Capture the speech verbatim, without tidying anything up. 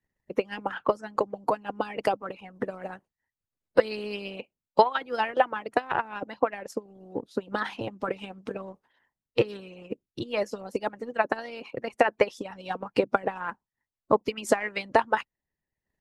que tenga más cosas en común con la marca, por ejemplo, ¿verdad? Eh, o ayudar a la marca a mejorar su, su imagen, por ejemplo. Eh, y eso, básicamente se trata de, de estrategias, digamos, que para optimizar ventas más